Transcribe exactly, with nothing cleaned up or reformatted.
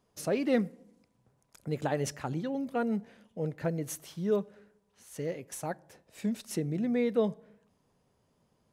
Seite eine kleine Skalierung dran und kann jetzt hier sehr exakt fünfzehn Millimeter